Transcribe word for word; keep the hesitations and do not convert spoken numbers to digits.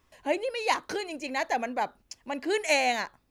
เฮ้ย นี่ไม่อยากขึ้นจริง ๆ นะ แต่มันแบบ มันขึ้นเองอะ